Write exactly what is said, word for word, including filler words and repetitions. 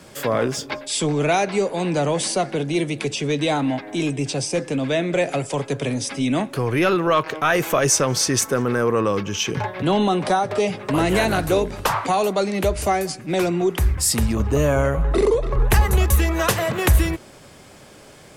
Files. Su Radio Onda Rossa per dirvi che ci vediamo il diciassette novembre al Forte Prenestino con Real Rock Hi-Fi Sound System neurologici. Non mancate, Mañana Dope, Paolo Baldini Dope Files, Melon Mood. See you there. Anything, anything.